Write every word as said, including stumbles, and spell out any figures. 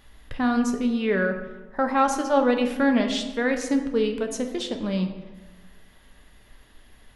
pounds a year. Her house is already furnished, very simply but sufficiently.